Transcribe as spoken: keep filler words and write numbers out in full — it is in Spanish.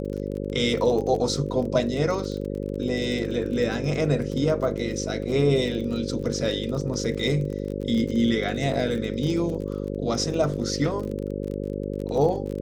eh, o, o, o sus compañeros le, le, le dan energía para que saque el, el Super Saiyajin no sé qué y, y le gane al enemigo, o hacen la fusión, o